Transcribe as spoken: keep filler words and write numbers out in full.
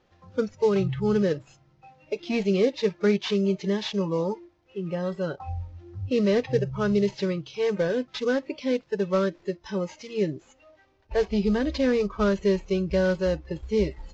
from sporting tournaments, accusing it of breaching international law in Gaza. He met with the Prime Minister in Canberra to advocate for the rights of Palestinians as the humanitarian crisis in Gaza persists.